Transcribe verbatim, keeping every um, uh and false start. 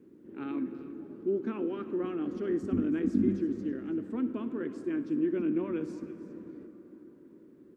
Um, we'll kind of walk around. I'll show you some of the nice features here. On the front bumper extension, you're going to notice